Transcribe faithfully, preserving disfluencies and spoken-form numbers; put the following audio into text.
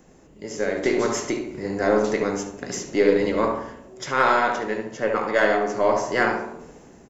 is uh, you take one stick and the other one take one like spear, and then you all charge and then try to knock the guy off his horse. Yeah.